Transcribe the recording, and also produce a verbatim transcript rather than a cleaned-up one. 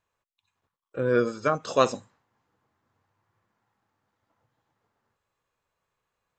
Euh, vingt-trois ans.